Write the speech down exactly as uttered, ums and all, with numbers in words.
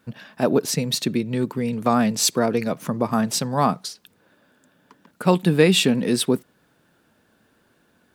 at what seems to be new green vines sprouting up from behind some rocks. Cultivation is what